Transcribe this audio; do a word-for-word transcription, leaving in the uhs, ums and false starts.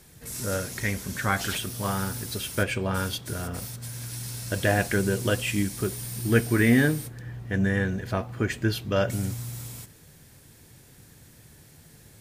Uh, came from Tractor Supply. It's a specialized uh, adapter that lets you put liquid in, and then if I push this button,